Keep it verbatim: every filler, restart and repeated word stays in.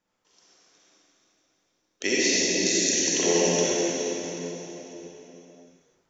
Песни из электроники.